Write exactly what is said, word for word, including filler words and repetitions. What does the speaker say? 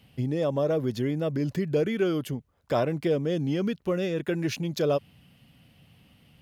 મહિને અમારા વીજળીના બિલથી ડરી રહ્યો છું, કારણ કે અમે નિયમિતપણે એર કન્ડીશનીંગ ચલાવ